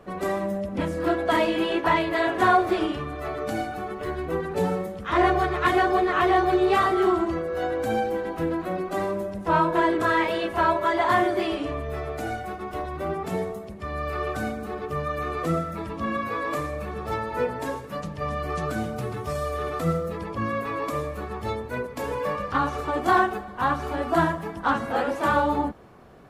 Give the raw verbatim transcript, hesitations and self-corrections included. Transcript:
مثل الطير بين الروض علم علم علم يعلو فوق الماء فوق الأرض أخضر أخضر أخضر ثوب